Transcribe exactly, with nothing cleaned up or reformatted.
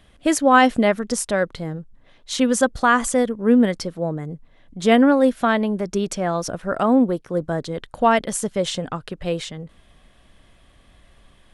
His wife never disturbed him. She was a placid, ruminative woman, generally finding the details of her own weekly budget quite a sufficient occupation.